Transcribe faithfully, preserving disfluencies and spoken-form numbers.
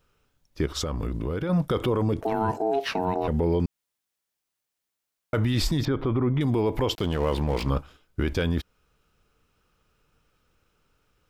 Тех самых дворян, которым от него ничего не было. Объяснить это другим было просто невозможно, ведь они